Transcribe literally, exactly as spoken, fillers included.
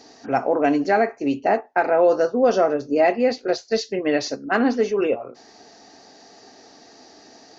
organitzar l'activitat a raó de dues hores diàries les tres primeres setmanes de juliol.